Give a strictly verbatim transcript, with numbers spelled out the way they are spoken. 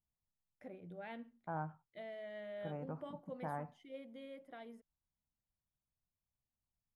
credo, eh. Ah, Eh, un credo. po' come Ok. succede tra Israele